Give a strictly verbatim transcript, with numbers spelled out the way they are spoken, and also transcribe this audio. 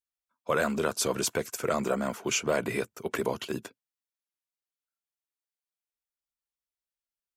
har ändrats av respekt för andra människors värdighet och privatliv.